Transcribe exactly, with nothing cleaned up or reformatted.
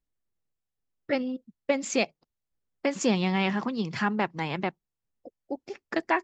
เป็นเป็นเสียงเป็นเสียงยังไงคะคุณหญิงทำแบบไหนอะแบบกุ๊กกิ๊กกักกัก